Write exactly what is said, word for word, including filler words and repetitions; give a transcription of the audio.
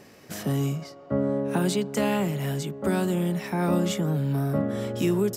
face. How's your dad, how's your brother, and how's your mom? You were